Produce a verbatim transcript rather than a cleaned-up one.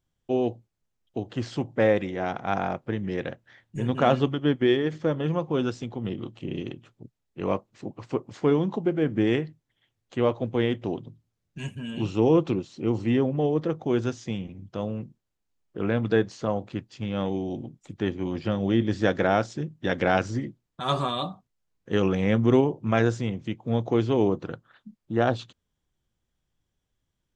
ou, ou que supere a, a primeira. E no caso do Uhum. B B B foi a mesma coisa assim comigo, que tipo, eu, a- fo- foi, foi o único B B B que eu acompanhei todo. Os Uhum. outros eu via uma outra coisa assim. Então eu lembro da edição que tinha o que teve o Jean Willis e a Grace e a Grazi, Aham. eu lembro, mas assim, fica uma coisa ou outra. E acho